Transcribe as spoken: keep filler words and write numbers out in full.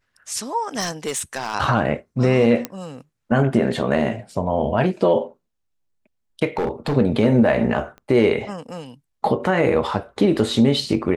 そうなんですか。はい。あで、あ、うん。なんて言うんでしょうね。その、割と、結構、特に現代になって、うんうん。答えをはっきりと示してく